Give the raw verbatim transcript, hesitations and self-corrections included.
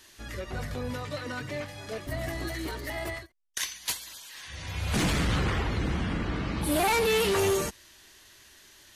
बना के तेरे लिए